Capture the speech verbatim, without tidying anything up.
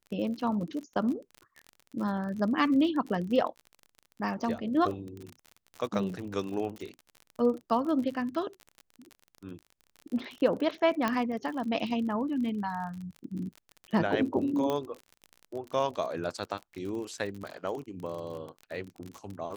thì em cho một chút giấm mà giấm ăn ấy hoặc là rượu vào trong Dạ, cái nước. gừng có cần Ừ. thêm gừng luôn không chị? Ừ, có gừng thì càng tốt. Ừ. Hiểu biết phết nhờ, hay là chắc là mẹ hay nấu cho nên là ừ, là Là cũng em cũng cũng có cũng có gọi là sao ta kiểu xem mẹ nấu nhưng mà em cũng không rõ